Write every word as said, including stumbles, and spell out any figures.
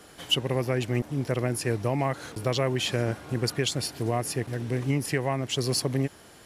Przeprowadzaliśmy interwencje w domach. Zdarzały się niebezpieczne sytuacje, jakby inicjowane przez osoby nie